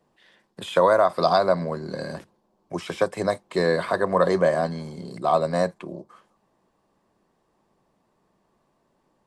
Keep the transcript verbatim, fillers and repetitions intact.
الشوارع في العالم وال... والشاشات هناك حاجة مرعبة يعني، الإعلانات و...